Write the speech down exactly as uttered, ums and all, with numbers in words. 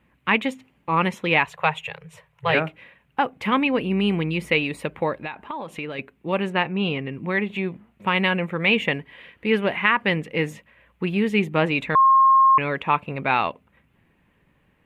I just honestly ask questions. Like, yeah. oh, tell me what you mean when you say you support that policy. Like, what does that mean? And where did you find out information? Because what happens is we use these buzzy terms when we're talking about